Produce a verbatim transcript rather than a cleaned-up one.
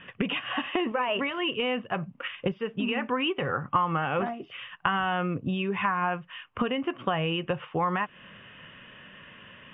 because right. it really is a, it's just, you get a breather almost. Right. Um, you have put into play the format